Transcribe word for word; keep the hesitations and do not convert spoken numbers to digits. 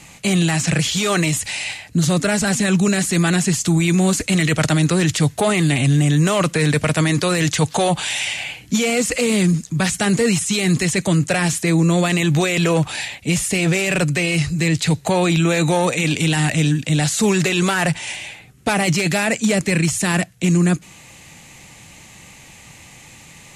en las regiones. Nosotras hace algunas semanas estuvimos en el departamento del Chocó, en, en el norte del departamento del Chocó, y es eh, bastante diciente ese contraste. Uno va en el vuelo, ese verde del Chocó y luego el, el, el, el azul del mar, para llegar y aterrizar en una